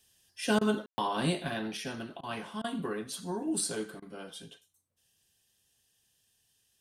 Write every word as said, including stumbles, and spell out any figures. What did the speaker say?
Sherman I and Sherman I hybrids were also converted.